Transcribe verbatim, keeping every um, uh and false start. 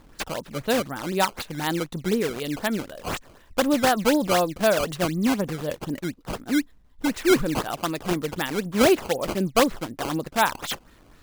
For the third round, the Oxford man looked bleary and tremulous, but with that bulldog courage that never deserts an Englishman, he threw himself on the Cambridge man with great force, and both went down with a crash.